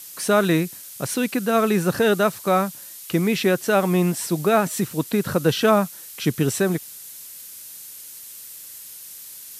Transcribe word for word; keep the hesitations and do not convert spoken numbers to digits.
קסלי עשוי כדר להיזכר דווקא כמי שיצר מין סוגה ספרותית חדשה כשפרסם